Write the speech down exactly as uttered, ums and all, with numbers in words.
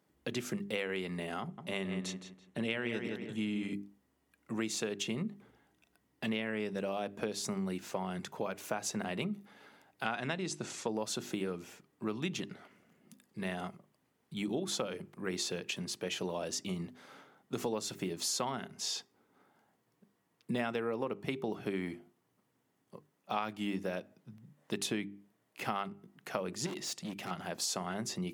a different area now, and an area that you research in, an area that I personally find quite fascinating, uh, and that is the philosophy of religion. Now, you also research and specialise in the philosophy of science. Now, there are a lot of people who argue that the two can't coexist. You can't have science and you